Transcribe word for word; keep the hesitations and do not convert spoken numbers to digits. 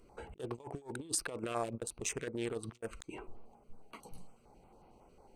jak wokół ogniska dla bezpośredniej rozgrzewki.